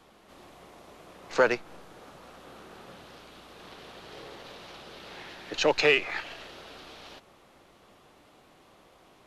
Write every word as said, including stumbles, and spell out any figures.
Freddie? It's okay.